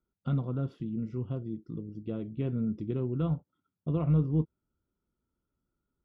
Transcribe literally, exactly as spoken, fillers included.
Aneɣlaf yemjuhad yeṭṭleb deg iɛeggalen n tegrawla ad ruḥen ad voten.